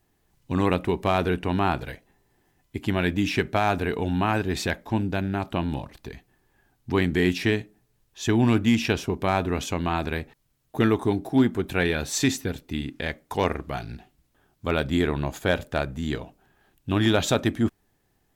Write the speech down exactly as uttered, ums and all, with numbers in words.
Onora tuo padre e tua madre, e chi maledisce padre o madre sia condannato a morte. Voi invece, se uno dice a suo padre o a sua madre, quello con cui potrai assisterti è Corban, vale a dire un'offerta a Dio, non li lasciate più